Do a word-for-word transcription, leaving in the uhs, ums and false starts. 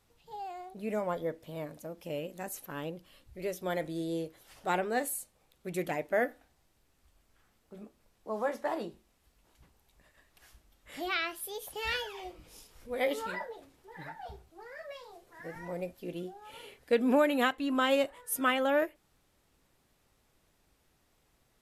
Pants. You don't want your pants. Okay, that's fine. You just want to be bottomless with your diaper? Well, where's Betty? Yeah, she's not. Where is she? Mommy, mommy, mommy, Good morning, cutie. Good morning, happy my Smiler.